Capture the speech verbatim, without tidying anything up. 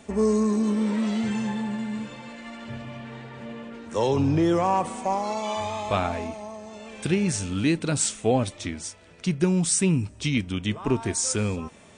Pai, três letras fortes que dão um sentido de proteção,